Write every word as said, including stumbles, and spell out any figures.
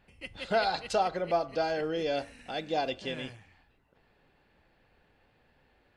Talking about diarrhea. I got it, Kimmy.